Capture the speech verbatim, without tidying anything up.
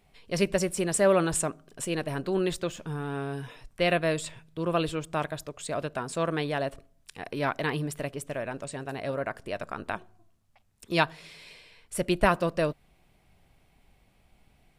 Ja sitten sit siinä seulonnassa, siinä tehdään tunnistus, terveys, turvallisuustarkastuksia, otetaan sormenjäljet, ja nämä ihmiset rekisteröidään tosiaan tänne Eurodac-tietokantaan. Ja se pitää toteuttaa